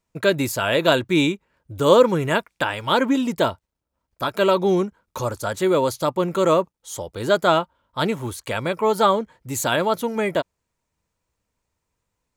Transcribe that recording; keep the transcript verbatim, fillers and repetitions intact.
तांकां दिसाळें घालपी दर म्हयन्याक टायमार बील दिता. ताका लागून खर्चाचें वेवस्थापन करप सोंपें जाता आनी हुस्क्यामेकळो जावन दिसाळें वाचूंक मेळटा.